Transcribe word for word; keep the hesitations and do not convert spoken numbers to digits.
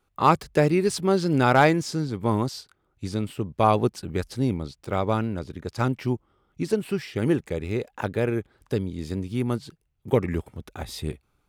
اَتھ تحریرَس منٛز ناراین سٕنز وٲنٛس، یہِ زن سُہ باؤژ ویژھنٕے منٛز تراوان نظرِ گژھان چھُ، یہِ زن سُہ شٲمِل کرِہے اگر تٔمۍ یہِ زِندگی منٛز گۅڈٕ لیوٗکھمُت آسِہے۔